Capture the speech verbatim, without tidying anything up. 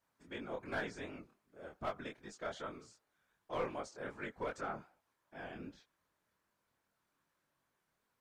We've been organizing uh, public discussions almost every quarter, and